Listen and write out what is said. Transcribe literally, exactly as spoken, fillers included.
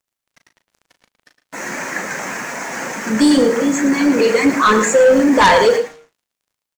The policeman didn't answer him directly.